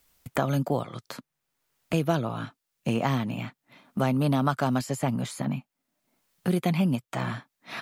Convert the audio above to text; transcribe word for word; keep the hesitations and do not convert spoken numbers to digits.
että olen kuollut. Ei valoa, ei ääniä, vain minä makaamassa sängyssäni. Yritän hengittää,